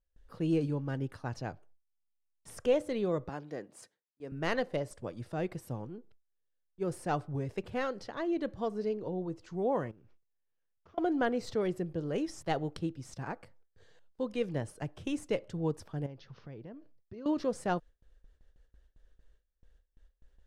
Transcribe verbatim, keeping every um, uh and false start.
Clear your money clutter. Scarcity or abundance. You manifest what you focus on. Your self-worth account. Are you depositing or withdrawing? Common money stories and beliefs that will keep you stuck. Forgiveness, a key step towards financial freedom. Build yourself